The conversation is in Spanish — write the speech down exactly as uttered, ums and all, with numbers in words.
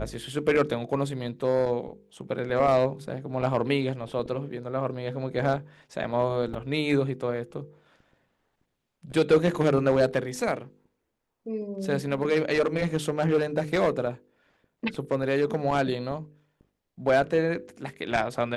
Si soy superior, tengo un conocimiento súper elevado, ¿sabes? Como las hormigas, nosotros viendo las hormigas como que ajá, sabemos los nidos y todo esto. Yo tengo que escoger dónde voy a aterrizar. O sea, Mm, sino porque hay, hay hormigas que son más violentas que otras. Supondría yo como alguien, ¿no? Voy a tener las que, la, o sea, donde